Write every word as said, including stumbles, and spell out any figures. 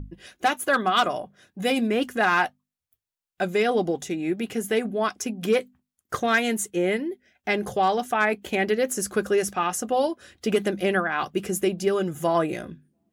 That's their model. They make that available to you because they want to get clients in and qualify candidates as quickly as possible to get them in or out because they deal in volume.